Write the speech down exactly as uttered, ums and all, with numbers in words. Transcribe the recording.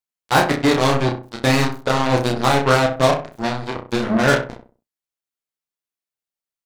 I could get on the same style and highbrow talk as long as it was in America.